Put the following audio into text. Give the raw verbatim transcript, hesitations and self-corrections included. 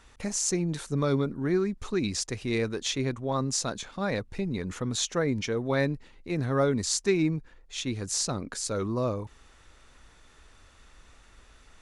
Tess seemed for the moment really pleased to hear that she had won such high opinion from a stranger when, in her own esteem, she had sunk so low.